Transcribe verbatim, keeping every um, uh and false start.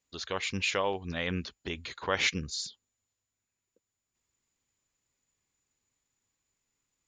discussion show named Big Questions.